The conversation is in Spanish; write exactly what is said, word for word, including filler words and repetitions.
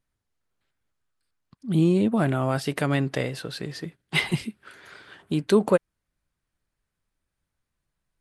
Y bueno, básicamente eso, sí, sí. ¿Y tú?